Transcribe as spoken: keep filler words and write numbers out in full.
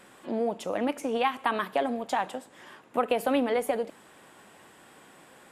mucho. Él me exigía hasta más que a los muchachos, porque eso mismo, él decía, tú